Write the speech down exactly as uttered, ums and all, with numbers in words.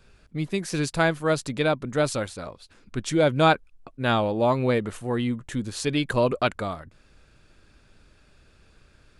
Methinks it is time for us to get up and dress ourselves, but you have not now a long way before you to the city called Utgard.